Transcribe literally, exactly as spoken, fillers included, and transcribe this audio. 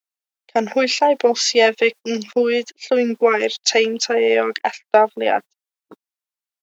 Canhwyllau bolsiefic yng Nghlwyd Llwyn Gwair Teim Taeog all dafliad.